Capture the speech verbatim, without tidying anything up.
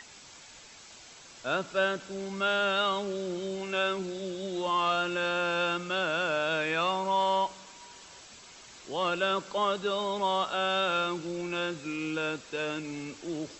أَفَتُمَارُونَهُ عَلَىٰ مَا يَرَىٰ وَلَقَدْ رَآهُ نَزْلَةً أُخْرَىٰ